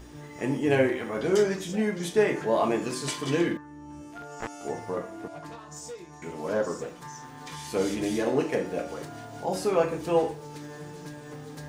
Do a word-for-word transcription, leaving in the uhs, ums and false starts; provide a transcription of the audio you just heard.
And you know, you're like, oh, it's a noob mistake. Well, I mean, this is for noob. Or for, for whatever, but so you know, you gotta look at it that way. Also, I can feel